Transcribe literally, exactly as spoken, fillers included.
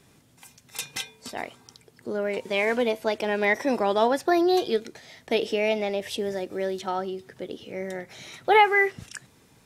Sorry. Lower it there, but if like an American Girl doll was playing it, you'd put it here, and then if she was like really tall, you could put it here or whatever.